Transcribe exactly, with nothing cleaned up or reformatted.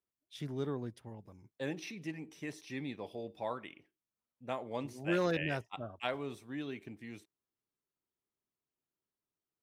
She literally twirled him. And then she didn't kiss Jimmy the whole party. Not once. Really messed up. I, I was really confused.